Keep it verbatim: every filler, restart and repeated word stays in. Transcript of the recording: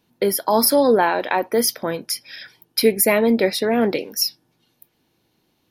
is also allowed at this point to examine their surroundings.